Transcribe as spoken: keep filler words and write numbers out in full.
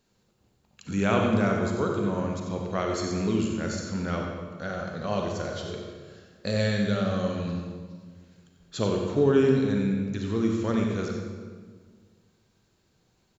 The album that I was working on is called Privacy is an Illusion. That's coming out uh, in August, actually. And um, so recording, and it's really funny because